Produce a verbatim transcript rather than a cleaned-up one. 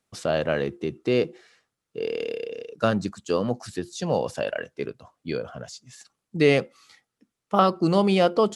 抑えられてて、えー、眼軸長も屈折種も抑えられているというような話です。で、パークのみやとち